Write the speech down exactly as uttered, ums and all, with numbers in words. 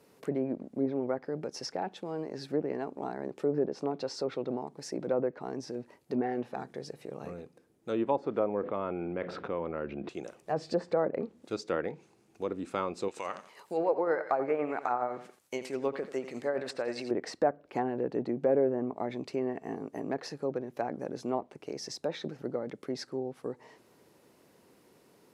pretty reasonable record, but Saskatchewan is really an outlier, and it proves that it's not just social democracy, but other kinds of demand factors, if you like. Right. Now, you've also done work on Mexico and Argentina. That's just starting. Just starting. What have you found so far? Well, what we're, again, uh, if you look at the comparative studies, you would expect Canada to do better than Argentina and, and Mexico, but in fact that is not the case, especially with regard to preschool for